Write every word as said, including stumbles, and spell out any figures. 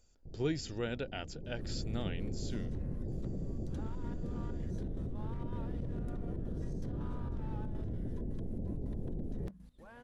Place red at X nine soon.